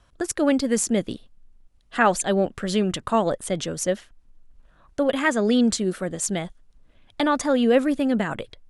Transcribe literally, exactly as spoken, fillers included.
Let's go into the smithy. House I won't presume to call it, said Joseph, though it has a lean-to for the smith, and I'll tell you everything about it.